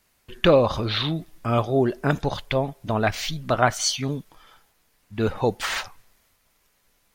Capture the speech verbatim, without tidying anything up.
Le tore joue un rôle important dans la fibration de Hopf.